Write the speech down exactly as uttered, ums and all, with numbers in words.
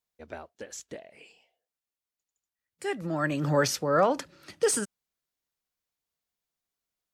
about this day. Good morning, Horse World. This is